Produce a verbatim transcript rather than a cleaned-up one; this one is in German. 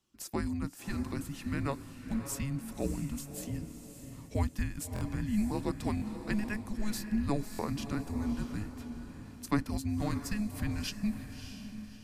zweihundertvierunddreißig Männer und zehn Frauen das Ziel. Heute ist der Berlin-Marathon eine der größten Laufveranstaltungen der Welt. zweitausendneunzehn finishten